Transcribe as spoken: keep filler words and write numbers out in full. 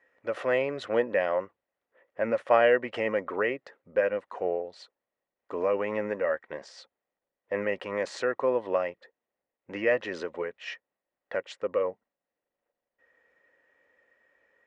The flames went down, and the fire became a great bed of coals, glowing in the darkness, and making a circle of light, the edges of which touched the boat.